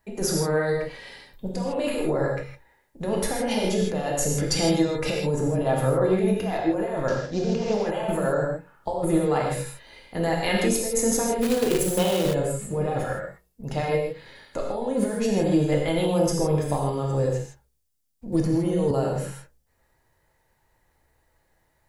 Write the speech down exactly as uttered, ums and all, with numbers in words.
make this work. Well, don't make it work. Don't try to hedge your bets and pretend you're okay with whatever, or you're going to get whatever. You've been getting whatever all of your life. And that empty space inside of you, it's made of whatever, okay? The only version of you that anyone's going to fall in love with, with real love,